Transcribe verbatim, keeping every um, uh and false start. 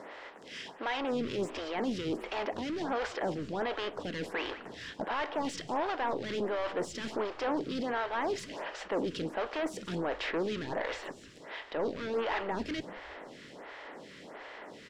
My name is Deanna Yates, and I'm the host of Wanna Be Clutter Free, a podcast all about letting go of the stuff we don't need in our lives so that we can focus on what truly matters. Don't worry, I'm not going to...